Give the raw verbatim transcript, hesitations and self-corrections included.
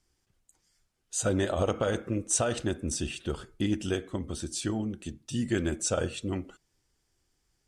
Seine Arbeiten zeichneten sich durch edle Komposition, gediegene Zeichnung